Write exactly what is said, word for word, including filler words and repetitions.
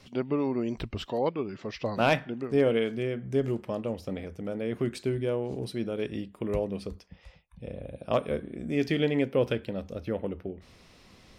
Det beror då inte på skador i första hand? Nej, det, beror... det gör det. det. Det beror på andra omständigheter. Men det är sjukstuga och, och så vidare i Colorado. Så att, eh, ja, det är tydligen inget bra tecken att, att jag håller på